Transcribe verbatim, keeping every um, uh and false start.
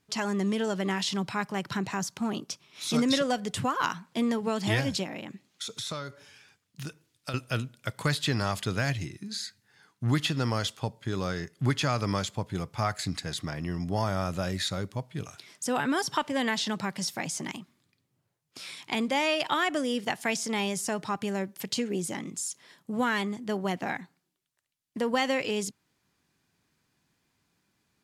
in the middle of a national park like Pump House Point, so, in the middle so, of the Trois, in the World Heritage yeah. Area. So, so the, a, a question after that is, which are the most popular? Which are the most popular parks in Tasmania, and why are they so popular? So, our most popular national park is Freycinet. And they, I believe that Freycinet is so popular for two reasons. One, the weather. The weather is